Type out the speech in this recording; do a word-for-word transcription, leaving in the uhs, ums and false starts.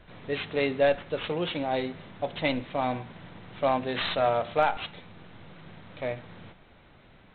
Basically, that's the solution I obtained from from this uh, flask. Okay.